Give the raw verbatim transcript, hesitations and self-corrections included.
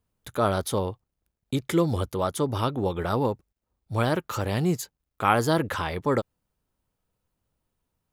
काळाचो इतलो म्हत्वाचो भाग वगडावप म्हळ्यार खऱ्यांनीच काळजार घाय पडप.